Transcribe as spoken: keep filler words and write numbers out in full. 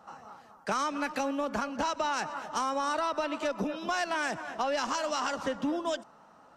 काम न कौनो धंधा बा, आवारा बन के घूमे ला और हर वहर से दूनो